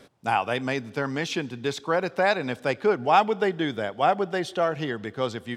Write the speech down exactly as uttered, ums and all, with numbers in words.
Now, they made it their mission to discredit that, and if they could, why would they do that? Why would they start here? Because if you